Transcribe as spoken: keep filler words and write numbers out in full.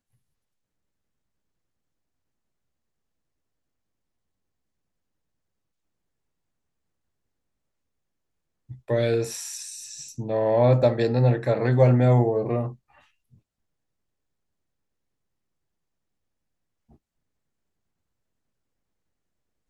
Pues no, también en el carro igual me aburro.